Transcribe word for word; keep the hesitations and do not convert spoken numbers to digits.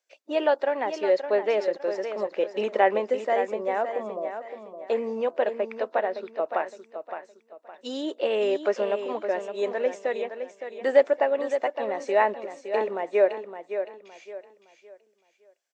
Y el otro nació después de eso, entonces como que literalmente está diseñado como el niño perfecto para sus papás. Y eh, pues uno como que va siguiendo la historia desde el protagonista que nació antes, el mayor.